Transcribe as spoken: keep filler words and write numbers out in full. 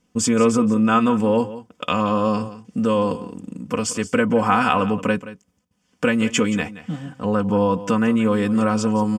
musím rozhodnúť na novo uh, do proste pre Boha alebo pre, pre niečo iné. Lebo to není o jednorazovom